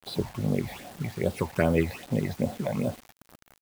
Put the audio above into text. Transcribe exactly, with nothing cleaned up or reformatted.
szoktunk még, még szoktál még nézni benne.